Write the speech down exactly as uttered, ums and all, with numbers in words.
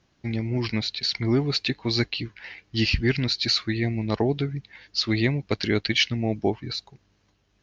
мужності, сміливості козаків, їх вірності своєму народові, своєму патріотичному обов'язку.